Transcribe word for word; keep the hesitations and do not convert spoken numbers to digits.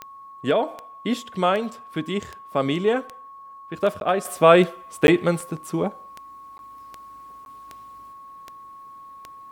Ja, ist die Gemeinde für dich Familie? Vielleicht einfach ein, zwei Statements dazu.